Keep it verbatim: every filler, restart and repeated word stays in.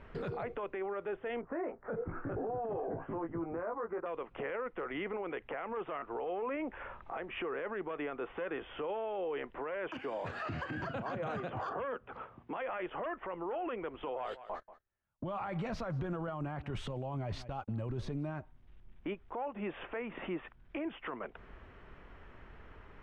I thought they were the same thing. Oh, so you never get out of character even when the cameras aren't rolling? I'm sure everybody on the set is so impressed, Sean. My eyes hurt. My eyes hurt from rolling them so hard. Well, I guess I've been around actors so long I stopped noticing that. He called his face his instrument.